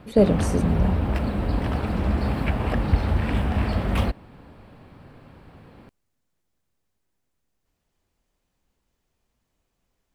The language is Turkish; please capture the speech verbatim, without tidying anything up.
Üzerim sizinle.